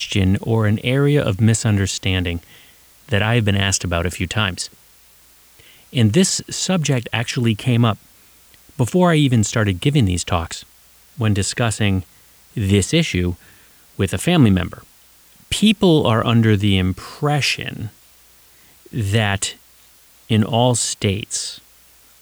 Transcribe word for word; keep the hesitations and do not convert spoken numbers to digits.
question or an area of misunderstanding that I have been asked about a few times. And this subject actually came up before I even started giving these talks, when discussing this issue with a family member. People are under the impression that in all states,